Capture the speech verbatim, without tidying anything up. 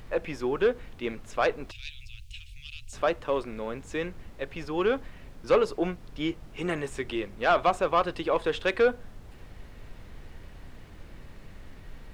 Episode, dem zweiten Teil unserer Tough Mudder zweitausendneunzehn Episode, soll es um die Hindernisse gehen. Ja, was erwartet dich auf der Strecke?